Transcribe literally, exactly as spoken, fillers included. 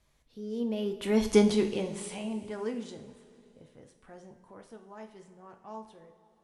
He may drift into insane delusions if his present course of life is not altered.